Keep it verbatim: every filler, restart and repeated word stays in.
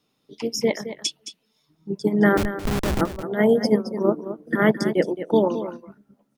yagize ati “Njye namubwira ngo naze ngo ntagire ubwoba